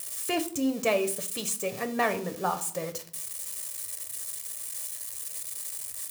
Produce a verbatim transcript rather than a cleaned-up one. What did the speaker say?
Fifteen days the feasting and merriment lasted.